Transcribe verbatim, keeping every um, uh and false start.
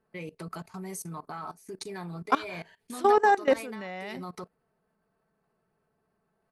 類とか試すのが好きなのあ、で、飲んだそうなんでことないなっていうすね。のと